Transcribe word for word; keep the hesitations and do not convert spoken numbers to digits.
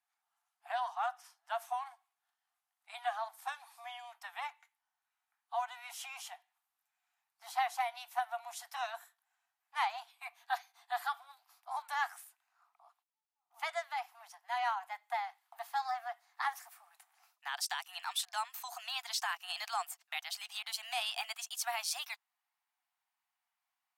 heel hard davon. Innerhalb fünf minuten weg. Oh, de weer schiessen. Dus hij zei niet van we moesten terug. Nee, hij gaf opdracht. Verder weg moeten. Nou ja, dat uh, bevel hebben we uitgevoerd. Na de staking in Amsterdam volgen meerdere stakingen in het land. Bertus liep hier dus in mee en het is iets waar hij zeker